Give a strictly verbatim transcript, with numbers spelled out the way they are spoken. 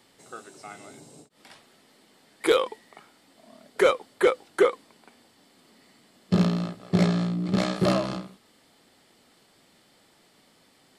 Perfect sine wave. Go. Go, go, go.